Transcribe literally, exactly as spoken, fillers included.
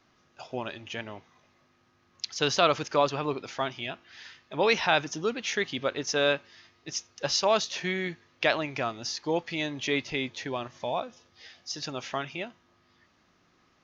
Hornet in general. So to start off with, guys, we'll have a look at the front here. And what we have, it's a little bit tricky, but it's a it's a size two Gatling gun, the Scorpion G T two fifteen. Sits on the front here.